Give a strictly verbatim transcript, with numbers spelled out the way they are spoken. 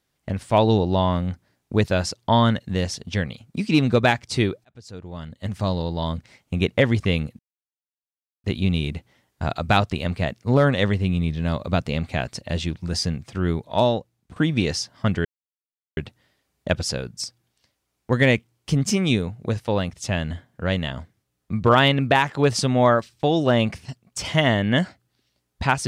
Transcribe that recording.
and follow along with us on this journey. You could even go back to episode one and follow along and get everything that you need uh, about the MCAT. Learn everything you need to know about the MCAT as you listen through all previous one hundred episodes. We're going to continue with Full Length ten right now. Brian back with some more Full Length ten passage